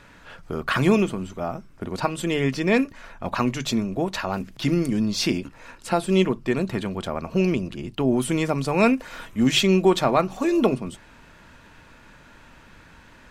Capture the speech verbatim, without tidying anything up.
그 강현우 선수가 그리고 삼 순위 엘지는 광주진흥고 자완 김윤식, 사 순위 롯데는 대전고 자완 홍민기, 또 오 순위 삼성은 유신고 자완 허윤동 선수.